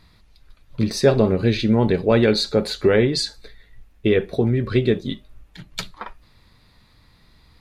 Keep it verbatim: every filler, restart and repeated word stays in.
Il sert dans le régiment des Royal Scots Greys et est promu brigadier.